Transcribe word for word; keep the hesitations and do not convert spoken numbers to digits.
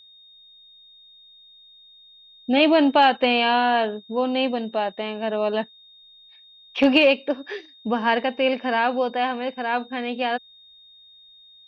नहीं बन पाते हैं यार, वो नहीं बन पाते हैं घर वाला। क्योंकि एक तो बाहर का तेल खराब होता है, हमें खराब खाने की आदत।